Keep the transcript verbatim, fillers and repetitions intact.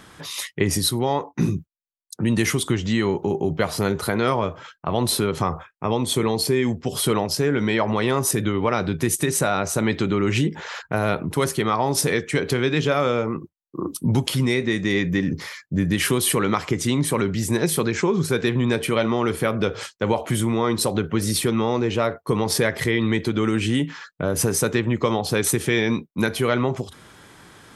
Et c'est souvent l'une des choses que je dis aux, aux, aux personnel trainers avant de se, enfin, avant de se lancer ou pour se lancer, le meilleur moyen, c'est de, voilà, de tester sa, sa méthodologie. Euh, toi, ce qui est marrant, c'est tu, tu avais déjà euh, bouquiné des, des, des, des, des choses sur le marketing, sur le business, sur des choses où ça t'est venu naturellement le fait de, d'avoir plus ou moins une sorte de positionnement, déjà commencer à créer une méthodologie. Euh, ça, ça t'est venu comment? Ça s'est fait naturellement pour toi?